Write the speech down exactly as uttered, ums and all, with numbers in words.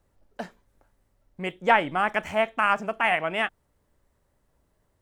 เม็ดใหญ่มากกระแทกตาฉันจะแตกแล้วเนี่ย